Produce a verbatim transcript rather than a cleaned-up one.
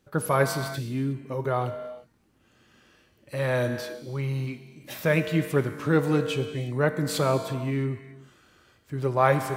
sacrifices to you, O God. And we thank you for the privilege of being reconciled to you through the life